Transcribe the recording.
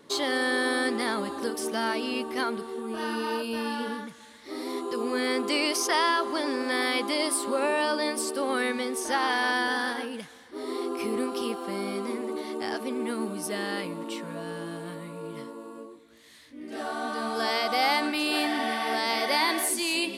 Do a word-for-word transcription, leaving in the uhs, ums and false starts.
Now it looks like I'm the queen. The wind is out when night is swirling storm inside. Couldn't keep it in, heaven knows I tried. Don't let them in, don't let them see.